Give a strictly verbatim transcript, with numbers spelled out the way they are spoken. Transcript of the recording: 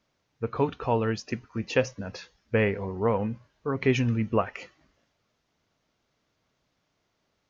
The coat color is typically chestnut, bay or roan, or occasionally black.